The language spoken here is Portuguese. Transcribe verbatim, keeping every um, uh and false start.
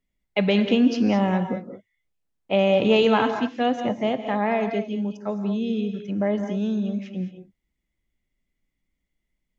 É bem quentinha a água. É, e aí lá fica assim, até tarde, aí tem música ao vivo, tem barzinho, enfim.